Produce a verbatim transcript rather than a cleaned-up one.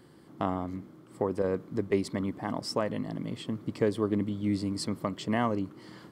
um, for the, the base menu panel slide-in animation, because we're going to be using some functionality